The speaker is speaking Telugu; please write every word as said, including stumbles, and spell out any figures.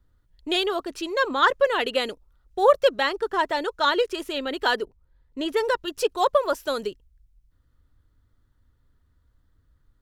నేను ఒక చిన్న మార్పును అడిగాను, పూర్తి బ్యాంకు ఖాతాను ఖాళీ చేసెయ్యమని కాదు! నిజంగా పిచ్చి కోపం వస్తోంది.